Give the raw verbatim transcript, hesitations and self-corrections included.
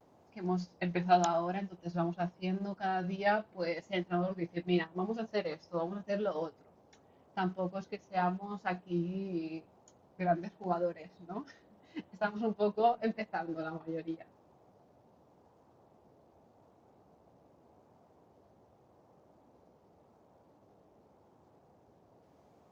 que hemos empezado ahora, entonces vamos haciendo cada día, pues el entrenador dice, mira, vamos a hacer esto, vamos a hacer lo otro. Tampoco es que seamos aquí grandes jugadores, ¿no? Estamos un poco empezando la mayoría.